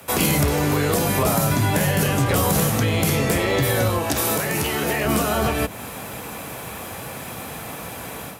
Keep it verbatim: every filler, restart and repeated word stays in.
Eagle will fly, and it's gonna be hell when you hear mother.